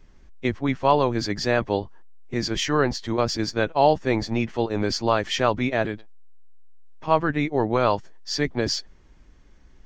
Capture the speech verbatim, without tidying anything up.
If we follow his example, his assurance to us is that all things needful in this life shall be added. Poverty or wealth, sickness,